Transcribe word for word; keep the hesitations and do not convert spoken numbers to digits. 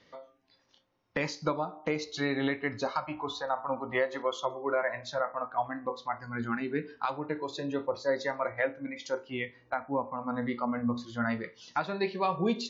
test दबा test रे related जहां भी क्वेश्चन आपन को दिया जिवो सब गुडार आंसर आपन कमेंट बॉक्स माध्यम रे जणाइबे आ गोटे क्वेश्चन जो परसाइछि हमर हेल्थ मिनिस्टर किए ताकू आपन माने भी कमेंट बॉक्स रे जणाइबे आसन देखिबा व्हिच